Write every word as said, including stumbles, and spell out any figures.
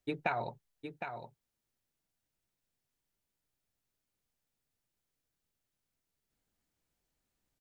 ยุคเก่ายุคเก่า